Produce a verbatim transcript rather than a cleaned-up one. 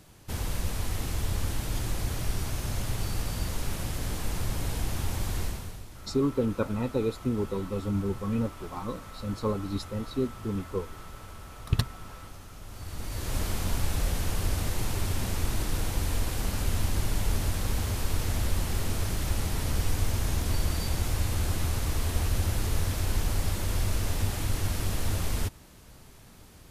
Fàcil que Internet hagués tingut el desenvolupament actual sense l'existència d'Unicode.